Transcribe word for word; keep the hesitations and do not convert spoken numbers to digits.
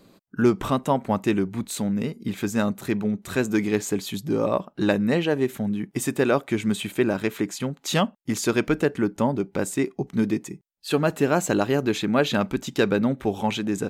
Le printemps pointait le bout de son nez, il faisait un très bon treize degrés Celsius dehors, la neige avait fondu, et c'est alors que je me suis fait la réflexion, tiens, il serait peut-être le temps de passer aux pneus d'été. Sur ma terrasse, à l'arrière de chez moi, j'ai un petit cabanon pour ranger des affaires.